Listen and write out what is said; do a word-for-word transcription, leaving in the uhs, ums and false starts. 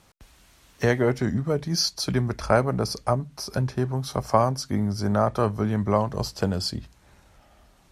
Er gehörte überdies zu den Betreibern des Amtsenthebungsverfahrens gegen Senator William Blount aus Tennessee.